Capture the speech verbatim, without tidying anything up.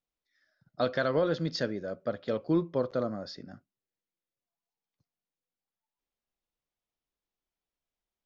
El caragol és mitja vida, per qui al cul porta la medecina.